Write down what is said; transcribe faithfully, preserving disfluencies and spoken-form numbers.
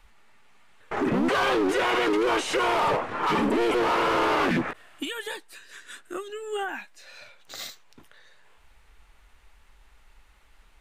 Гандярин нашел! Юзать!